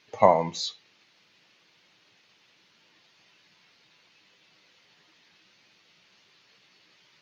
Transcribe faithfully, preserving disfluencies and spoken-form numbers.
palms.